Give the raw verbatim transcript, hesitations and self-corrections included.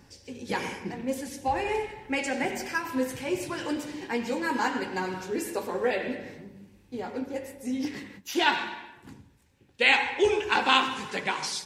Ja, Missus Boyle, Major Metcalf, Miss Caswell und ein junger Mann mit Namen Christopher Wren. Ja, und jetzt Sie. Tja, der unerwartete Gast.